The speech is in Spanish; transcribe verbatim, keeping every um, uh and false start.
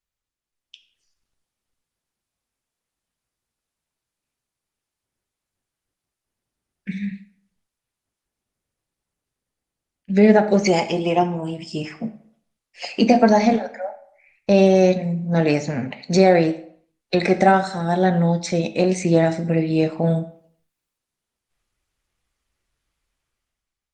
¿Verdad? O sea, él era muy viejo. ¿Y te acuerdas del otro? Eh, no olvidé su nombre. Jerry, el que trabajaba a la noche, él sí era súper viejo.